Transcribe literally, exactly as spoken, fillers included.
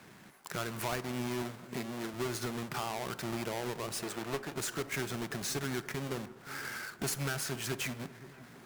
God, inviting you in your wisdom and power to lead all of us as we look at the scriptures and we consider your kingdom, this message that you